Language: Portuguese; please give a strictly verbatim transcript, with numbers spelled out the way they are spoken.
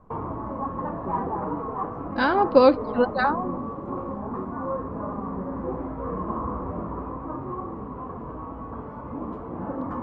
Ah, pô, que legal.